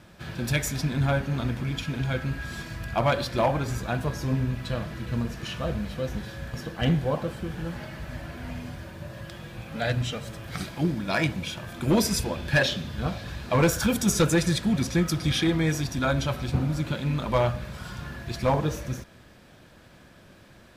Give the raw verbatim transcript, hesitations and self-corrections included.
den textlichen Inhalten, an den politischen Inhalten. Aber ich glaube, das ist einfach so ein, tja, wie kann man es beschreiben? Ich weiß nicht. Hast du ein Wort dafür vielleicht? Leidenschaft. Oh, Leidenschaft. Großes Wort, Passion. Ja? Aber das trifft es tatsächlich gut. Es klingt so klischeemäßig, die leidenschaftlichen MusikerInnen, aber ich glaube, dass das